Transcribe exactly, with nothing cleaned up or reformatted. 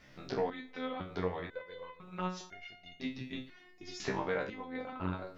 Android, Android aveva una specie di, di, di, di sistema operativo che era